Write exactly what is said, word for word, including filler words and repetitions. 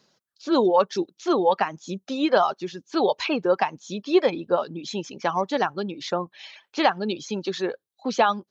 自我主自我感极低的，就是自我配得感极低的一个女性形象。然后这两个女生，这两个女性就是互相